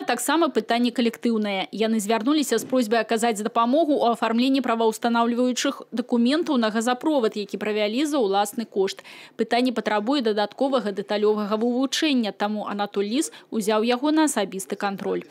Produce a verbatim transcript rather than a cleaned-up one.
таксама пытанне калектыўнае. Яны звярнуліся з просьбай аказаць дапамогу ў афармленні праваўстанаўліваючых дакументаў на газапровад, які правялі за ўласны кошт. Пытанне патрабуе дадатковага дэталёвага вывучэння, таму Анатоль Ліс узяў яго на асабісты кантроль.